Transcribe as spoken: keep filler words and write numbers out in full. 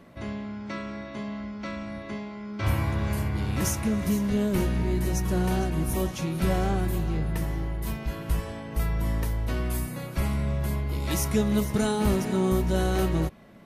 Skądinami nie stanie w očijanje. Искам на празно да ме